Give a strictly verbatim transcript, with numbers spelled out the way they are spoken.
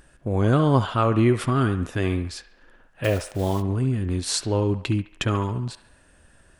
Well, how do you find things? Asked Longley in his slow, deep tones.